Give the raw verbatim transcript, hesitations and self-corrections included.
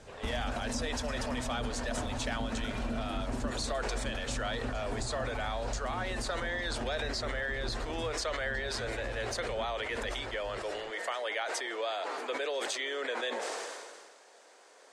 Yeah, I'd say twenty twenty-five was definitely challenging uh, from start to finish, right? Uh, we started out dry in some areas, wet in some areas, cool in some areas, and, and it took a while to get the heat going. But when we finally got to uh, the middle of June and then